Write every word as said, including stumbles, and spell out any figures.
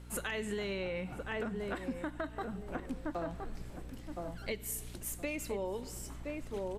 Isley. Isley. Oh. Oh. It's Space Wolves. Space Wolves.